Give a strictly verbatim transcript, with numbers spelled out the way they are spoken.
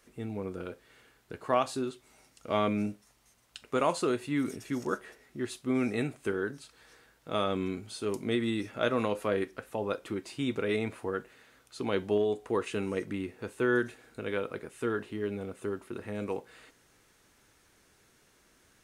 in one of the, the crosses. Um, but also if you, if you work your spoon in thirds, um, so maybe, I don't know if I, I follow that to a T, but I aim for it. So my bowl portion might be a third, then I got like a third here, and then a third for the handle.